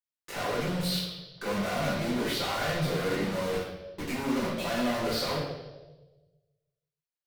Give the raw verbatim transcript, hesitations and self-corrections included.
intelligence going on on either sides, or, you know, if, if you were going to plan all this out,